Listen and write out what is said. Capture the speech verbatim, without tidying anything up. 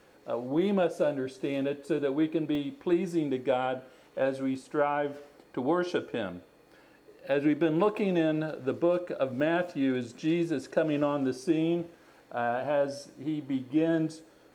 Uh, we must understand it so that we can be pleasing to God as we strive to worship Him. As we've been looking in the book of Matthew, as Jesus coming on the scene, uh, as He begins